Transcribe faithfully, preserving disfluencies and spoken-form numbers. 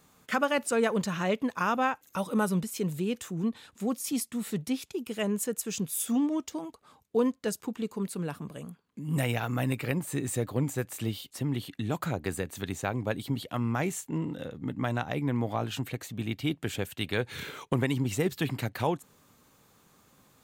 Kabarett soll ja unterhalten, aber auch immer so ein bisschen wehtun. Wo ziehst du für dich die Grenze zwischen Zumutung und das Publikum zum Lachen bringen? Naja, meine Grenze ist ja grundsätzlich ziemlich locker gesetzt, würde ich sagen, weil ich mich am meisten äh, mit meiner eigenen moralischen Flexibilität beschäftige. Und wenn ich mich selbst durch den Kakao